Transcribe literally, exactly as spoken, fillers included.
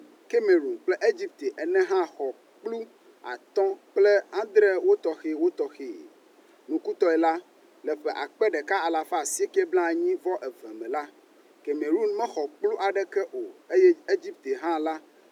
Cameroon kple Egypt ene hã xɔ kplu atɔ̃ kple adre wotɔxɛ wotɔxɛ. Nukutɔe la, le ƒe akpe ɖeka alafa asieke blaenyi vɔ eve me la, Cameroon mexɔ kplu aɖeke o eye Egypt hã la